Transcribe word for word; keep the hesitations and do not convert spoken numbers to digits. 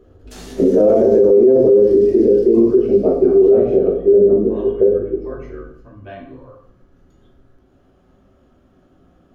En cada categoría puede existir espíritus en particular que reciben nombres específicos.